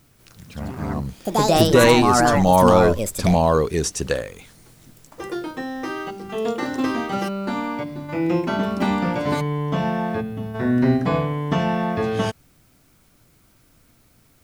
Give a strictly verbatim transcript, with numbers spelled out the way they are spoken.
Um, today, today is tomorrow. Tomorrow is today. Tomorrow is today.